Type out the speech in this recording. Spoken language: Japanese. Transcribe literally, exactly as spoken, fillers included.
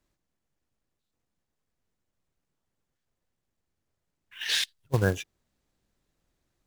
そうなんです。